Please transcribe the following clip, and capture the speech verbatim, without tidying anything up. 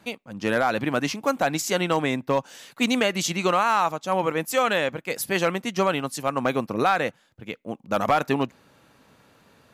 ma in generale prima dei cinquanta anni, siano in aumento. Quindi i medici dicono: ah, facciamo prevenzione, perché specialmente i giovani non si fanno mai controllare, perché un, da una parte uno